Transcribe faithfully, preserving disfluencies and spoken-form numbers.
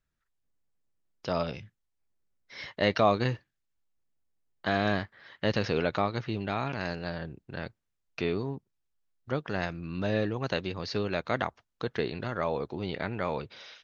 Trời. Ê coi cái à ê, thật sự là coi cái phim đó là là là kiểu rất là mê luôn á, tại vì hồi xưa là có đọc cái truyện đó rồi của Nhật Ánh rồi.